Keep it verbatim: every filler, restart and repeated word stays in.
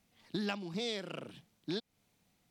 La mujer,